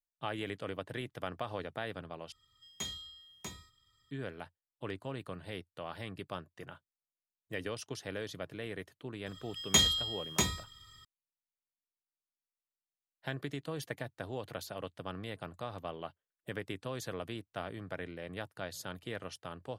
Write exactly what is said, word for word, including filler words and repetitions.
Aijelit olivat riittävän pahoja päivänvalossa. Yöllä oli kolikon heittoa henkipanttina, ja joskus he löysivät leirit tulien puuttumisesta huolimatta. Hän piti toista kättä huotrassa odottavan miekan kahvalla ja veti toisella viittaa ympärilleen jatkaessaan kierrostaan po